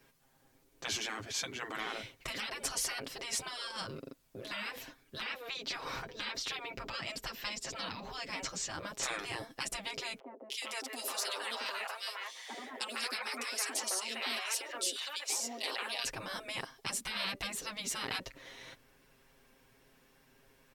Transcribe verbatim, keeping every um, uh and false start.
Det synes jeg er sindssygt imponerende. Det er ret interessant, fordi sådan noget live, live video, livestreaming på både Insta og Face, det er sådan noget, der overhovedet ikke har interesseret mig tidligere. Altså det er virkelig ikke, det er gået for sådan noget underholdning for mig. Og nu kan jeg godt mærke, at det også interesserer mig, som tydeligvis, eller jeg elsker meget mere. Altså det er data, der viser, at